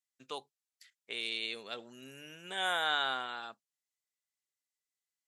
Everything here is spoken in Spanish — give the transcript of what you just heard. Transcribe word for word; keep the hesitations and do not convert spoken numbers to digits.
eh, alguna